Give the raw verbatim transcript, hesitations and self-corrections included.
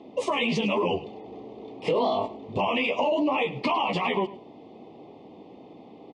Phrase in the room. Cool. Bonnie, oh my God, I will...